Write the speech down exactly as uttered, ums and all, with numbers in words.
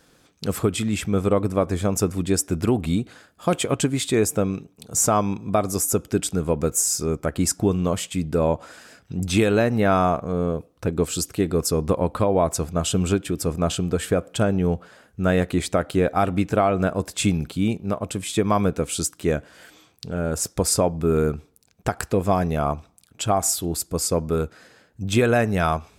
wchodziliśmy w rok dwa tysiące dwudziesty drugi, choć oczywiście jestem sam bardzo sceptyczny wobec takiej skłonności do dzielenia tego wszystkiego, co dookoła, co w naszym życiu, co w naszym doświadczeniu, na jakieś takie arbitralne odcinki. No oczywiście mamy te wszystkie sposoby taktowania czasu, sposoby dzielenia